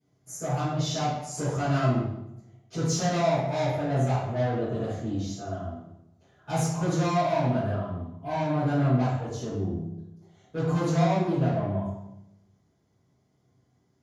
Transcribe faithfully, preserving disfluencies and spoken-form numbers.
سه همه شب سخنم که چرا غافل از احوال دل خویشتنم. از کجا آمده ام؟ آمدنم بهر چه بود؟ به کجا می روم